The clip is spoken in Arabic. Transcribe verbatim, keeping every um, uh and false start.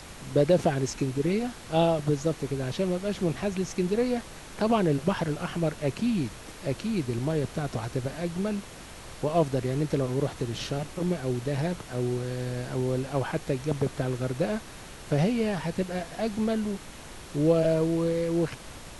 بدافع عن اسكندريه. اه بالظبط كده، عشان ما ابقاش منحاز لاسكندريه. طبعا البحر الاحمر اكيد اكيد الميه بتاعته هتبقى اجمل وافضل. يعني انت لو رحت للشرم او دهب او او او حتى الجنب بتاع الغردقه، فهي هتبقى اجمل و و